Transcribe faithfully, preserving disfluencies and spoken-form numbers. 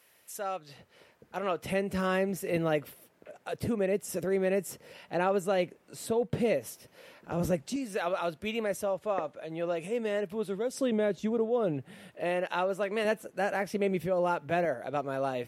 subbed, I don't know, ten times in like uh, two minutes, three minutes. And I was like so pissed. I was like, Jesus, I, I was beating myself up. And you're like, hey, man, if it was a wrestling match, you would have won. And I was like, man, that's that actually made me feel a lot better about my life.